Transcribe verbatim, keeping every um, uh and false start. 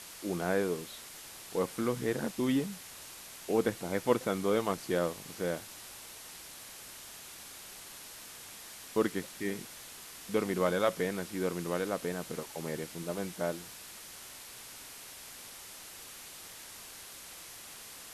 Una de dos. O es flojera tuya o te estás esforzando demasiado. O sea, porque es que dormir vale la pena, sí, dormir vale la pena, pero comer es fundamental.